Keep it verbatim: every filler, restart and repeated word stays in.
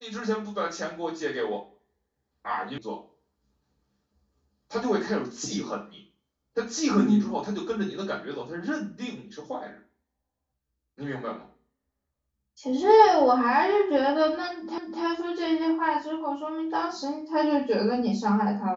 你之前不把钱给我借给我，啊，你做，他就会开始记恨你。他记恨你之后，他就跟着你的感觉走，他认定你是坏人。你明白吗？其实我还是觉得，那他他说这些话之后，说明当时他就觉得你伤害他了。